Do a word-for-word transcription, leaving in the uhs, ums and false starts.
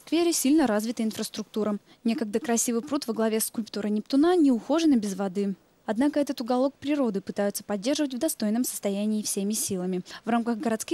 В Твери сильно развита инфраструктура. Некогда красивый пруд во главе скульптуры Нептуна не ухожен и без воды. Однако этот уголок природы пытаются поддерживать в достойном состоянии всеми силами. В рамках городских